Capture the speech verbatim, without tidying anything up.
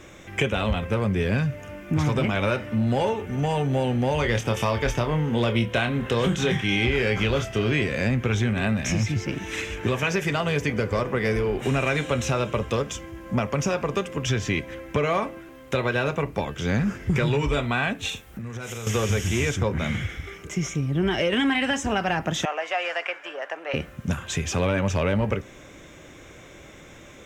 Què tal, Marta? Bon dia. Escolta, m'ha agradat molt, molt, molt, molt aquesta falca que estàvem levitant tots aquí, aquí a l'estudi, eh? Impressionant, eh? Sí, sí, sí. I la frase final no hi estic d'acord, perquè diu una ràdio pensada per tots. Bé, pensada per tots potser sí, però treballada per pocs, eh? Que l'u de maig, nosaltres dos aquí, escolta'm. Sí, sí, era una, era una manera de celebrar per això, la joia d'aquest dia, també. No, sí, celebrem-ho, celebrem-ho, perquè